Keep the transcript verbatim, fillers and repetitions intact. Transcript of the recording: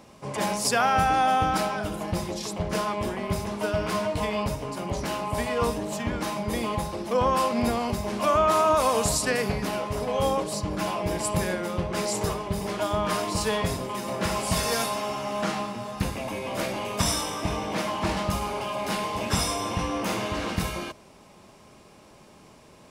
Just not bring the kingdoms revealed to me. Oh no, oh, stay the course on this perilous road. Our Savior is here.